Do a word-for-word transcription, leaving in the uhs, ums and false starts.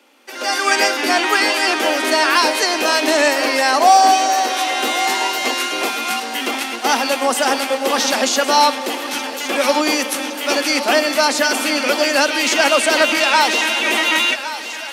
اهلا وسهلا بمرشح الشباب بعضويه بلديه عين الباشا السيد عدي الهربيشي، اهلا وسهلا فيه. عاش